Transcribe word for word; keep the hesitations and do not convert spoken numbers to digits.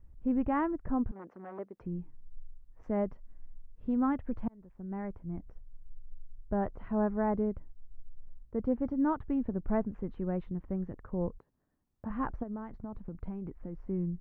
He began with compliments on my liberty, said he might pretend to some merit in it, but however added that if it had not been for the present situation of things at court, perhaps I might not have obtained it so soon.